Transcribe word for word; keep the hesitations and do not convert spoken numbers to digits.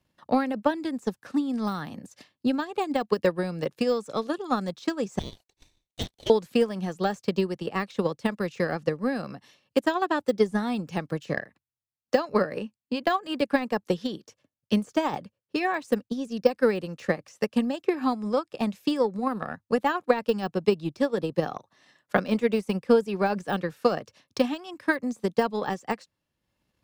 or an abundance of clean lines, you might end up with a room that feels a little on the chilly side. Cold feeling has less to do with the actual temperature of the room. It's all about the design temperature. Don't worry, you don't need to crank up the heat. Instead, here are some easy decorating tricks that can make your home look and feel warmer without racking up a big utility bill. From introducing cozy rugs underfoot to hanging curtains that double as extra